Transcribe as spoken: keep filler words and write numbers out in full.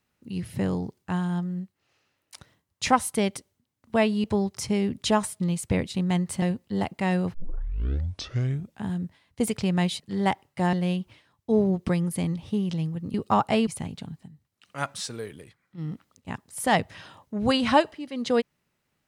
you feel um, trusted, where you're able to justly, spiritually, mentally let go of um, physically, emotionally, let go, all brings in healing, wouldn't you? Are able to say, Jonathan? Absolutely. Mm, yeah. So we hope you've enjoyed